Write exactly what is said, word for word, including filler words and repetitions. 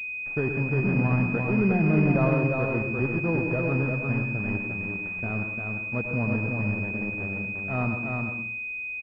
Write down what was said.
Tracing in line for eighty-nine million dollars for a digital government transformation. Sounds, sounds much more menacing than anything. Um, um,